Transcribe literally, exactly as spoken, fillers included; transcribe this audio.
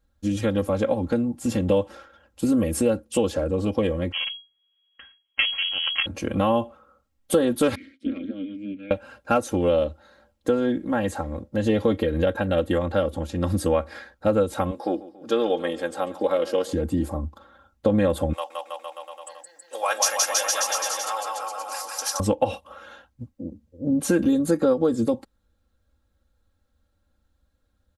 去看就发现哦，跟之前都就是每次做起来都是会有那个感觉，然后最最最好笑的就是那个他除了就是卖场那些会给人家看到的地方，他有重新弄之外，他的仓库就是我们以前仓库还有休息的地方都没有重弄，完全他说哦，你这连这个位置都